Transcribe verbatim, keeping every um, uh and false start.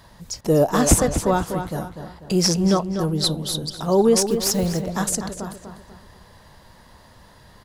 The asset for Africa is not the resources. I always keep saying that the asset of Africa